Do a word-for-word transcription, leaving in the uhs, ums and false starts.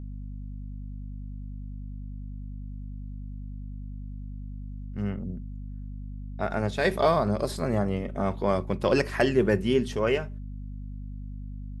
مم. انا شايف اه انا اصلا يعني، أنا كنت اقول لك حل بديل شويه.